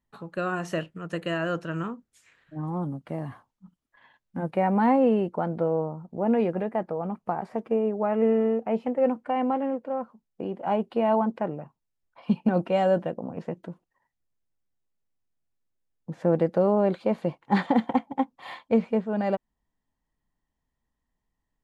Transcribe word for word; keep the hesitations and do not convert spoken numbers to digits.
¿Qué vas a hacer? No te queda de otra, ¿no? No, no queda. No queda más y cuando, bueno, yo creo que a todos nos pasa que igual hay gente que nos cae mal en el trabajo y hay que aguantarla. Y no queda de otra, como dices tú. Sobre todo el jefe. El jefe es una de las